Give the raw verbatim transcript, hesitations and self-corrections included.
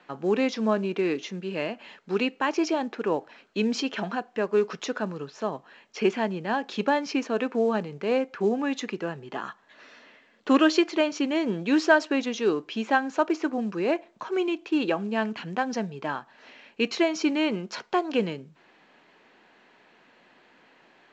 아, 모래주머니를 준비해 물이 빠지지 않도록 임시 경합벽을 구축함으로써 재산이나 기반 시설을 보호하는 데 도움을 주기도 합니다. 도로시 트렌시는 뉴사우스웨일즈주 비상서비스본부의 커뮤니티 역량 담당자입니다. 이 트렌시는 첫 단계는